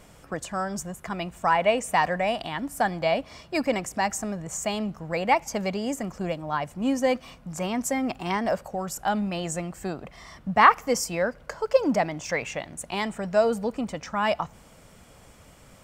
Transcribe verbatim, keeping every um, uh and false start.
Returns this coming Friday, Saturday, and Sunday. You can expect some of the same great activities, including live music, dancing, and of course, amazing food. Back this year, cooking demonstrations. And for those looking to try a